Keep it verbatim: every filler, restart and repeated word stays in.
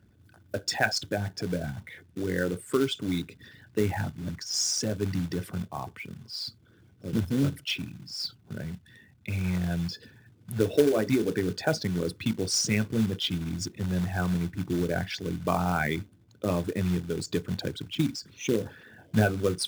a test back to back where the first week they have like seventy different options of, mm-hmm. of cheese, right? And the whole idea, what they were testing was people sampling the cheese and then how many people would actually buy of any of those different types of cheese. Sure. Now, what's